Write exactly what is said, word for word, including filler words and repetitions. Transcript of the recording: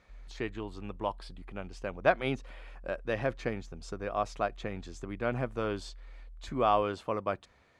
schedules in the blocks, and you can understand what that means. Uh, they have changed them, so there are slight changes. That we don't have those two hours followed by two